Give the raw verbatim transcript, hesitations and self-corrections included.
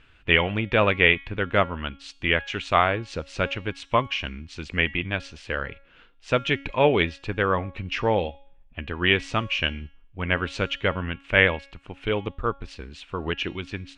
They only delegate to their governments the exercise of such of its functions as may be necessary, subject always to their own control, and to reassumption whenever such government fails to fulfill the purposes for which it was instituted.